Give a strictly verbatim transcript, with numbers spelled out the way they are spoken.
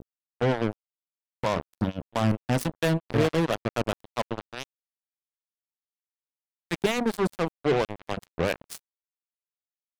Oh, well, mine hasn't been really, like I've had like a couple of things. The game is just so boring once it breaks.